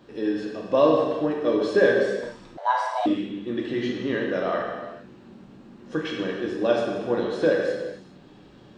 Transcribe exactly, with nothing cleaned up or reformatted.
is above zero point zero six, the indication here that our friction rate is less than zero point zero six,